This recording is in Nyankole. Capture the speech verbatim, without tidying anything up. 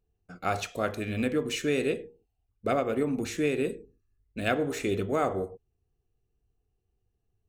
akikwatiriine n'ebyobushwere baba bari omu bushwere naye abo obushwere bwabo